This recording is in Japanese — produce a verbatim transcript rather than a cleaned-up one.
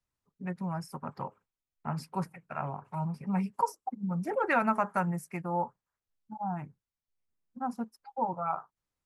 で、友達とかと、あの、引っ越してからは、あの、まあ、引っ越すのもゼロではなかったんですけど、はい。まあ、そっちの方が、